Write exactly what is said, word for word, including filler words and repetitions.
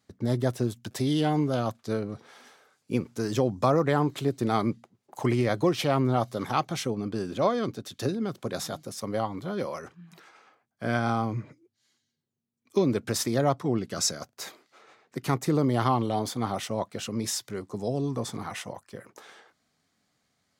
ett negativt beteende, att du inte jobbar ordentligt, dina kollegor känner att den här personen bidrar ju inte till teamet på det sättet som vi andra gör. Eh, underprestera på olika sätt. Det kan till och med handla om såna här saker som missbruk och våld och såna här saker.